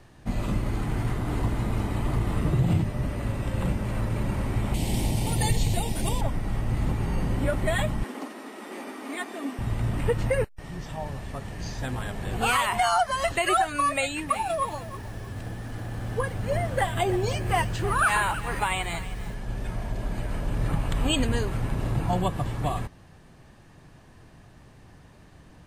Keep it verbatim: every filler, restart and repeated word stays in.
Oh, that's so cool. You okay? You got some... He's hauling a fucking semi up there. Yeah. I know, that is, that so is amazing. Cool. What is that? I need that truck. Yeah, we're buying it. We need to move. Oh, what the fuck?